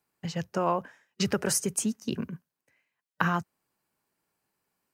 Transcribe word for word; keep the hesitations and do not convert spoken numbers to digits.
že to, že to prostě cítím. A